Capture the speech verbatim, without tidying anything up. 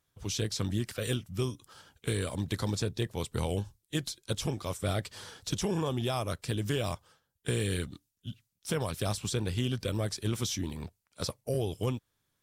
projekt, som vi ikke reelt ved, øh, om det kommer til at dække vores behov. Et atomkraftværk til to hundrede milliarder kan levere øh, femoghalvfjerds procent af hele Danmarks elforsyning, altså året rundt.